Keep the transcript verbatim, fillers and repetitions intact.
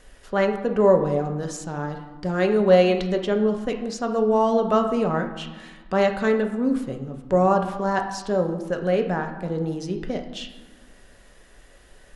flanked the doorway on this side, dying away into the general thickness of the wall above the arch by a kind of roofing of broad, flat stones that lay back at an easy pitch.